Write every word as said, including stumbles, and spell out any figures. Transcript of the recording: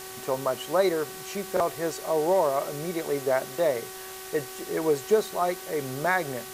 until much later she felt his aurora immediately that day. It, it was just like a magnet